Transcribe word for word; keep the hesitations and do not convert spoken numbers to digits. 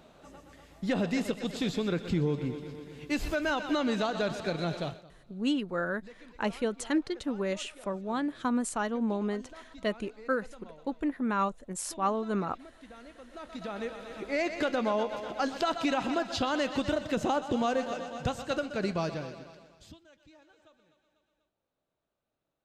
यह हदीस कुदसी सुन रखी होगी, इस पे मैं अपना मिजाज अर्ज करना चाहता हूँ। We were, I feel tempted to wish for one homicidal moment that the earth would open her mouth and swallow them up. एक कदम आओ, अल्लाह की रहमत शान कुदरत के साथ तुम्हारे दस कदम करीब आ जाएगी।